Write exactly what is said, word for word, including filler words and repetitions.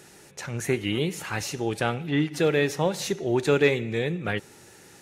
창세기 사십오 장 일 절에서 십오 절에 있는 말